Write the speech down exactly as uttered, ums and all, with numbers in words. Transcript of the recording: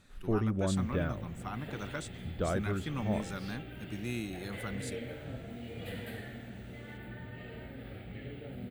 φορty-one down. Να τον φάνε. Καταρχάς, στην αρχή νομίζανε, επειδή εμφανίσει